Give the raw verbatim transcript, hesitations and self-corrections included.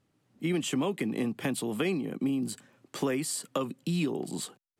Even Shamokin in Pennsylvania means place of eels.